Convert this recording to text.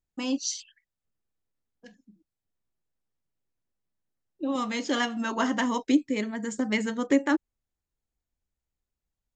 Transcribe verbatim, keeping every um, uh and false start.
Mente, normalmente eu levo meu guarda-roupa inteiro, mas dessa vez eu vou tentar.